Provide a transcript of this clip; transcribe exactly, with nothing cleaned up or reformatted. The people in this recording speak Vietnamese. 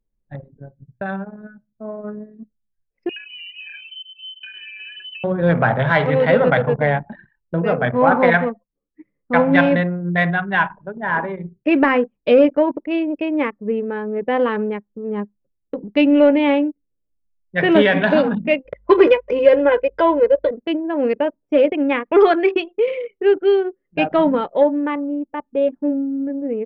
Hãy gần ta thôi. Ôi ơi, bài đấy hay như Ôi, thế thôi, mà thôi, mày thôi, không thôi, thôi. nghe. Đúng là mày Thôi, quá thôi, kém. thôi. Cập Không nhật nghe. nền nền âm nhạc nước nhà đi. Cái bài ê có cái cái nhạc gì mà người ta làm nhạc nhạc tụng kinh luôn ấy anh. Tức Nhạc là thiền đó. tự cái không phải nhạc thiền mà cái câu người ta tụng kinh xong rồi người ta chế thành nhạc luôn ấy. cứ cứ cái Đợt, câu mà Om Mani Padme Hum cái gì